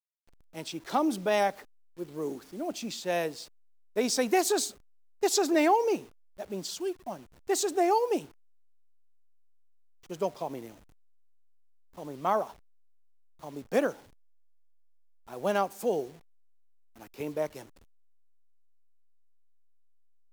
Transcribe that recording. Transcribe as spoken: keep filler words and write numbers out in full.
And she comes back with Ruth. You know what she says? They say, this is, this is Naomi. That means sweet one. This is Naomi. She goes, don't call me Naomi. Call me Mara. Call me bitter. I went out full, and I came back empty.